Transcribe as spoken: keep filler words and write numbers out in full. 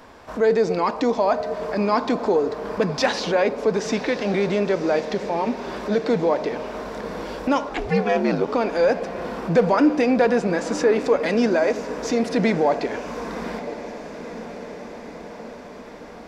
where it is not too hot and not too cold, but just right for the secret ingredient of life to form, liquid water. Now, everywhere we look on Earth, the one thing that is necessary for any life seems to be water.